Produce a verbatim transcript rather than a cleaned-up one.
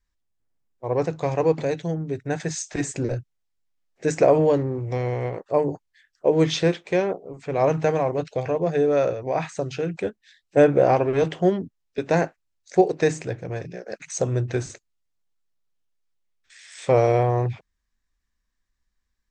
عربيات الكهرباء بتاعتهم بتنافس تسلا. تسلا أول أو أول شركة في العالم تعمل عربيات كهرباء، هي بقى وأحسن شركة. فبقى عربياتهم بتاع فوق تسلا كمان، يعني أحسن من تسلا. ف